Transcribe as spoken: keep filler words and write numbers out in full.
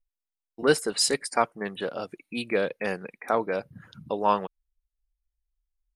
List of six top ninja of Iga and Kouga, along with